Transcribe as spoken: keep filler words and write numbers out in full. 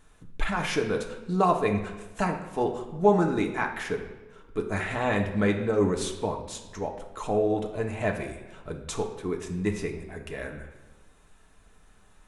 Passionate, loving, thankful, womanly action. But the hand made no response, dropped cold and heavy, and took to its knitting again.